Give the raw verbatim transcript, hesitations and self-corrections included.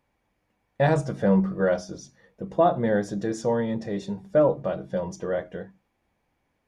As the film progresses, the plot mirrors the disorientation felt by the film's director.